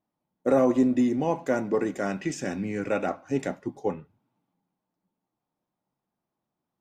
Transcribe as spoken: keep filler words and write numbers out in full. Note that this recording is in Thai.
เรายินดีมอบการบริการที่แสนมีระดับให้กับทุกคน